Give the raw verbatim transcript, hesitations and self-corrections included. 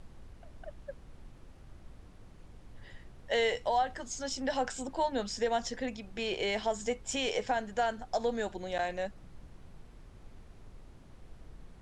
Ee, o arkadaşına şimdi haksızlık olmuyor mu? Süleyman Çakır gibi bir e, Hazreti Efendi'den alamıyor bunu yani.